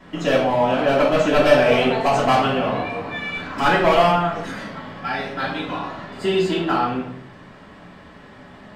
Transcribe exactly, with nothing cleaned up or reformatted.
節目有有咁多士多啤梨，八十八蚊啫喎。買呢個啦。買買邊個？芝士蛋。